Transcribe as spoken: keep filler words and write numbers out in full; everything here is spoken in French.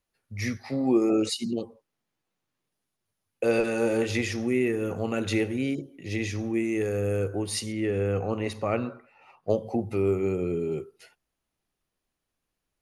Du coup, heu, sinon Heu, j'ai joué, heu, en Algérie, j'ai joué, heu, aussi, heu, en Espagne, en coupe, heu